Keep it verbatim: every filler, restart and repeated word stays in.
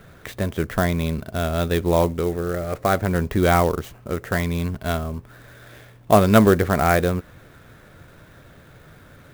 extensive training. Uh, they've logged over uh, five hundred two hours of training um, on a number of different items.